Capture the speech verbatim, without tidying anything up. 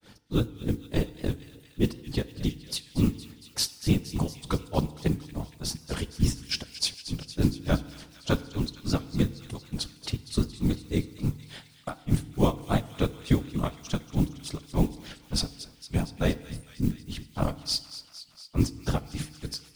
Mit ja, die extrem groß geworden sind noch. Das sind Riesenstationen. Das sind ja Stationssachen und Zusammenlegen. Vorreiter, Theorie, Stationsleitung. Das heißt, wir haben nicht Paris. Und